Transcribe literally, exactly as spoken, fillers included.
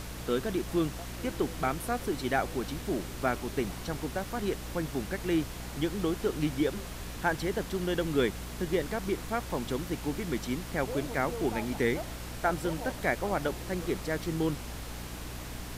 tới các địa phương, tiếp tục bám sát sự chỉ đạo của Chính phủ và của tỉnh trong công tác phát hiện, khoanh vùng cách ly những đối tượng nghi nhiễm, hạn chế tập trung nơi đông người, thực hiện các biện pháp phòng chống dịch Covid mười chín theo khuyến cáo của ngành y tế, tạm dừng tất cả các hoạt động thanh kiểm tra chuyên môn,